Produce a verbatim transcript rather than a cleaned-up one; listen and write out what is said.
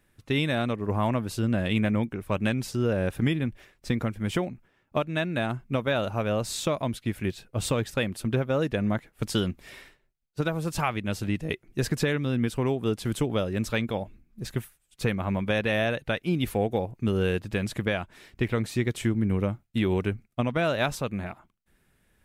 Det ene er, når du havner ved siden af en eller anden onkel fra den anden side af familien til en konfirmation. Og den anden er, når vejret har været så omskifteligt og så ekstremt, som det har været i Danmark for tiden. Så derfor så tager vi den altså lige i dag. Jeg skal tale med en meteorolog ved T V to-vejret, Jens Ringgaard. Jeg skal tale med ham om, hvad det er, der egentlig foregår med det danske vejr. Det er klokken cirka tyve minutter i otte. Og når vejret er sådan her,